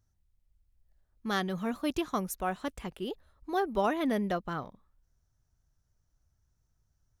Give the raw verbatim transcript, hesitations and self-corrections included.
মানুহৰ সৈতে সংস্পৰ্শত থাকি মই বৰ আনন্দ পাওঁ।